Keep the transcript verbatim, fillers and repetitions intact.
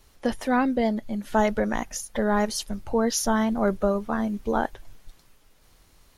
The thrombin in Fibromex derives from porcine or bovine blood.